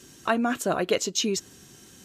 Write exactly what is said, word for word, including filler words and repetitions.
I matter, I get to choose.